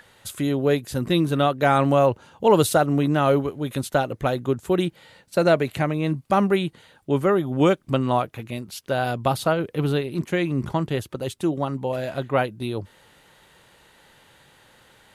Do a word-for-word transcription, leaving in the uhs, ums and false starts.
few weeks and things are not going well, all of a sudden we know we can start to play good footy. So they'll be coming in. Bunbury were very workmanlike against uh, Busso. It was an intriguing contest, but they still won by a great deal.